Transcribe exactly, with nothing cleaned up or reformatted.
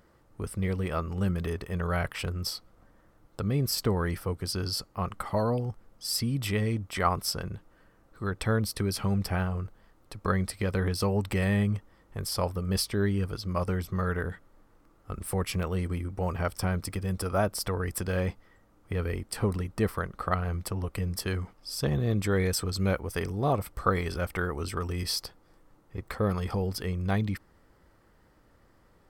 with nearly unlimited interactions. The main story focuses on Carl C J Johnson, who returns to his hometown to bring together his old gang and solve the mystery of his mother's murder. Unfortunately, we won't have time to get into that story today. We have a totally different crime to look into. San Andreas was met with a lot of praise after it was released. It currently holds a ninety